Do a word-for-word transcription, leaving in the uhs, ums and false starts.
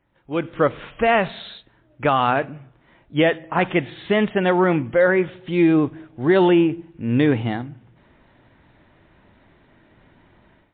would profess God, yet I could sense in the room very few really knew Him.